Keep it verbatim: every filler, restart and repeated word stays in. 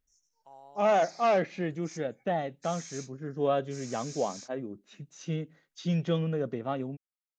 二哦，二是就是在当时不是说就是杨广他有亲亲亲征那个北方游。